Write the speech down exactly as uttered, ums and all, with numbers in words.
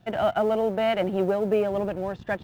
a, a little bit, and he will be a little bit more stretched